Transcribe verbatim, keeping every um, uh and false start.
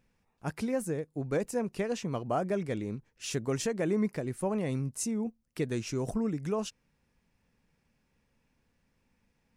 הכלי הזה הוא בעצם קרש עם ארבעה גלגלים שגולשי גלים מקליפורניה המציאו כדי שיוכלו לגלוש